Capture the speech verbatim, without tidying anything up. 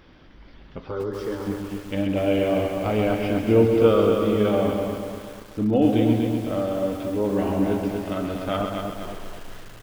a private channel. And I, uh, I actually built uh, the, uh, the molding uh, to go around it on the top.